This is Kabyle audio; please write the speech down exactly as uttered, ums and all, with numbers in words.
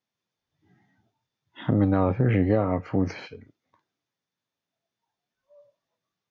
Ḥemmleɣ tuccga ɣef udfel.